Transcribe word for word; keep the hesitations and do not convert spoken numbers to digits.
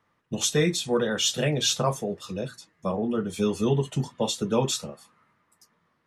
Nog steeds worden er strenge straffen opgelegd, waaronder de veelvuldig toegepaste doodstraf.